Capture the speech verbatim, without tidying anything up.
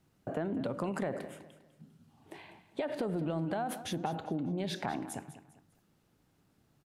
Zatem do konkretów. Jak to wygląda w przypadku mieszkańca?